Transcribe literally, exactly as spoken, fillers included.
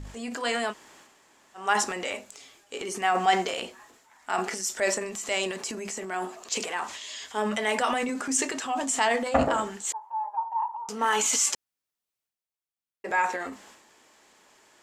the ukulele on last Monday. It is now Monday, um, because it's President's Day, you know, two weeks in a row. Check it out. Um, and I got my new acoustic guitar on Saturday. Um, so my sister in the bathroom.